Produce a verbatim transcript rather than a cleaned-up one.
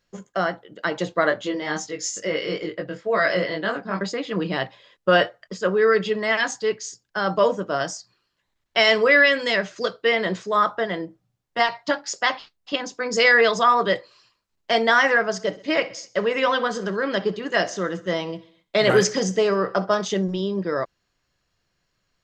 uh, I just brought up gymnastics uh, before in another conversation we had, but so we were gymnastics, uh, both of us, and we're in there flipping and flopping and back tucks, back handsprings, aerials, all of it. And neither of us got picked. And we're the only ones in the room that could do that sort of thing. And right. It was because they were a bunch of mean girls.